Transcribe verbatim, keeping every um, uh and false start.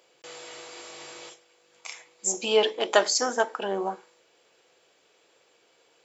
сбер это все закрыла